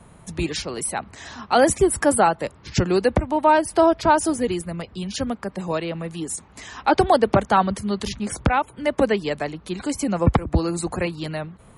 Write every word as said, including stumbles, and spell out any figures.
збільшилися. Але слід сказати, що люди прибувають з того часу за різними іншими категоріями віз. А тому Департамент внутрішніх справ не подає далі кількості новоприбулих з України.